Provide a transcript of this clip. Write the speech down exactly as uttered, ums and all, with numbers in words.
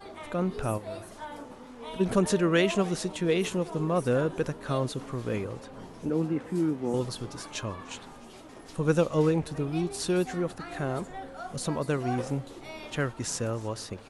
gunpowder. But in consideration of the situation of the mother, better counsel prevailed, and only a few revolvers were discharged. For whether owing to the rude surgery of the camp or some other reason, Cherokee Cell was sinking.